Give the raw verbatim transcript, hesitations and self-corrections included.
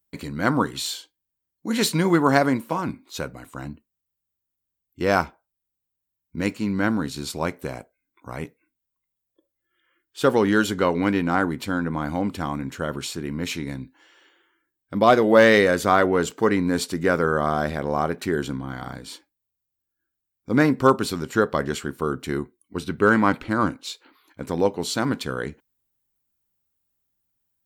Making memories? We just knew we were having fun, said my friend. Yeah, making memories is like that, right? Several years ago, Wendy and I returned to my hometown in Traverse City, Michigan. And by the way, as I was putting this together, I had a lot of tears in my eyes. The main purpose of the trip I just referred to was to bury my parents at the local cemetery